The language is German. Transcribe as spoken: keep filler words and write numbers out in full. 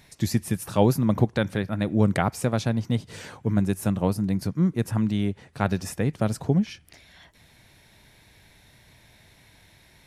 Du sitzt jetzt draußen und man guckt dann vielleicht an der Uhr und gab es ja wahrscheinlich nicht und man sitzt dann draußen und denkt so, hm, jetzt haben die gerade das Date, war das komisch?